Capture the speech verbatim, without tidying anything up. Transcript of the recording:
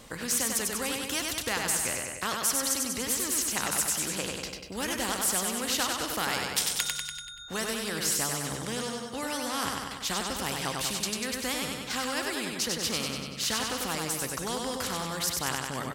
who sends a great gift basket, outsourcing business tasks you hate. What about selling with Shopify? Whether you're selling a little or a lot, Shopify helps you do your thing, however you cha-ching. Shopify is the global commerce platform